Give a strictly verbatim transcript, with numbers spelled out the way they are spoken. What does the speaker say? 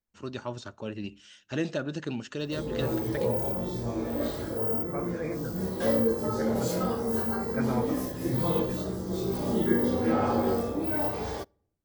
المفروض يحافظ على الكواليتي دي. هل انت قابلتك المشكله دي قبل كده في كنتاكي؟ اه كتيرة جدا. يمكن مثلا كذا مرة.